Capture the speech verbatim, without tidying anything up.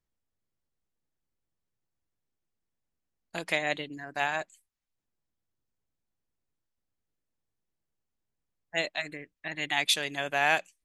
Okay, I didn't know that. I, I did I didn't actually know that.